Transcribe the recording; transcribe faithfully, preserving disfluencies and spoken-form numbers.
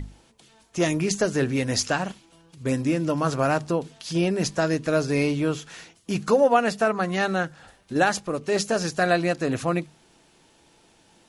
tianguistas del bienestar vendiendo más barato, quién está detrás de ellos y cómo van a estar mañana las protestas. Está en la línea telefónica